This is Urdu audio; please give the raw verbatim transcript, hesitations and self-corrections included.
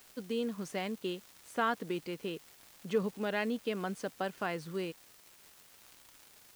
الدین حسین کے سات بیٹے تھے جو حکمرانی کے منصب پر فائز ہوئے۔